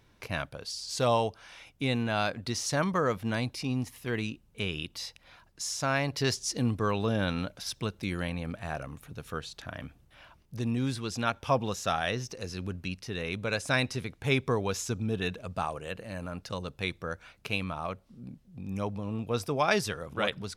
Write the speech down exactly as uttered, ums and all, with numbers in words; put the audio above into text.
campus. So in uh, December of nineteen thirty-eight, scientists in Berlin split the uranium atom for the first time. The news was not publicized, as it would be today, but a scientific paper was submitted about it, and until the paper came out, no one was the wiser of what right. was